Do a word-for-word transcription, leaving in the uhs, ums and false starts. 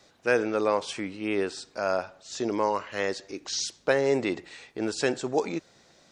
that in the last few years, uh, cinema has expanded in the sense of what you